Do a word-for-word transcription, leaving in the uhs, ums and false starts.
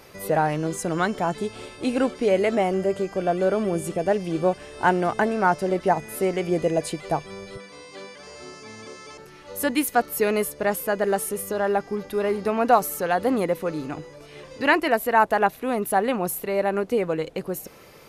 E non sono mancati i gruppi e le band che con la loro musica dal vivo hanno animato le piazze e le vie della città. Soddisfazione espressa dall'assessore alla cultura di Domodossola, Daniele Folino. Durante la serata l'affluenza alle mostre era notevole e questo